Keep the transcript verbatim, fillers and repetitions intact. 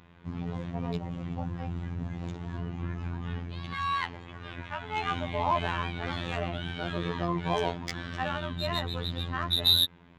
I don't get it. What just happened?